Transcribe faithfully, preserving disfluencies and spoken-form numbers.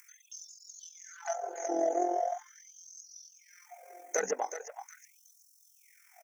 तर्जमा